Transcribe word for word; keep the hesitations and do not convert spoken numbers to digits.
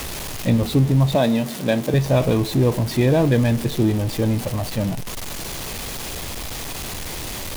En los últimos años, la empresa ha reducido considerablemente su dimensión internacional.